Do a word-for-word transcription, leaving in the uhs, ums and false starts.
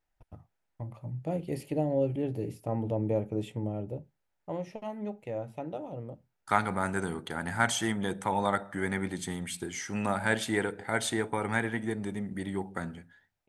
Kankam. Belki eskiden olabilir de İstanbul'dan bir arkadaşım vardı. Ama şu an yok ya. Sende var mı? Kanka bende de yok yani her şeyimle tam olarak güvenebileceğim işte şunla her şeyi her şey yaparım her yere giderim dediğim biri yok bence.